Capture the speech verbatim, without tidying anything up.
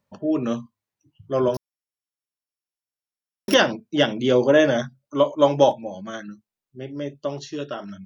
พูดเนาะเราลองอย่างอย่างเดียวก็ได้นะลองลองบอกหมอมาเนาะไม่ไม่ต้องเชื่อตามนั้น